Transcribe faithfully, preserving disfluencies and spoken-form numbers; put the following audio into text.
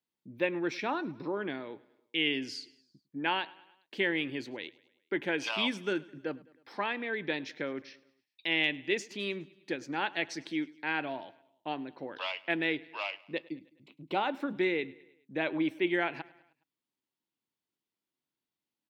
then Rashawn Bruno is not carrying his weight because no. he's the, the primary bench coach, and this team does not execute at all on the court. Right. And they, right. they, God forbid that we figure out how